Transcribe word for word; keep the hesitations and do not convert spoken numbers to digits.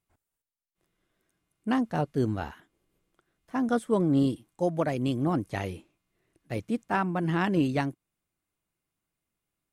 นางกล่าวตื่มว่าทางกระทรวงนี้ก็บ่ได้นิ่งนอนใจได้ติดตามปัญหานี้อย่าง